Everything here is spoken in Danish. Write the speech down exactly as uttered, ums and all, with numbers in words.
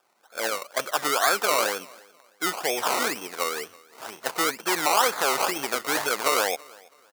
Øh, og, og det er aldrig øh, uforudsigeligt vrede. Altså, det, det er meget forudsigeligt, at Gud bliver vred over.